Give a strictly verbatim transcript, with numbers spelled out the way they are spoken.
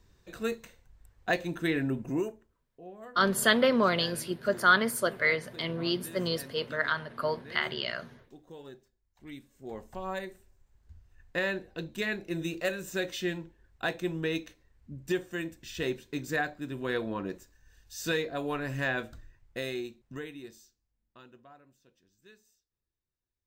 I click, I can create a new group. Or on Sunday mornings, he puts on his slippers and reads the newspaper on the cold patio. We'll call it three four five. And again, in the edit section, I can make different shapes exactly the way I want it. Say I want to have a radius on the bottom such as this.